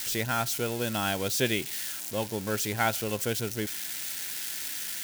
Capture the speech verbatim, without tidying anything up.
Mercy Hospital in Iowa City. Local Mercy Hospital officials